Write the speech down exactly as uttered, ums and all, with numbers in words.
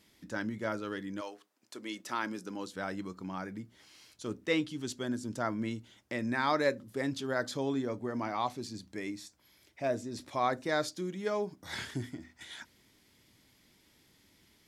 Time, you guys already know, to me, time is the most valuable commodity. So thank you for spending some time with me. And now that VentureX Holyoke, where my office is based, has this podcast studio,